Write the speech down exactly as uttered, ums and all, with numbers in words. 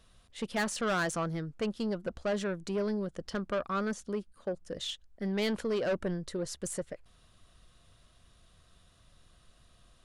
She cast her eyes on him, thinking of the pleasure of dealing with a temper honestly coltish and manfully open to a specific.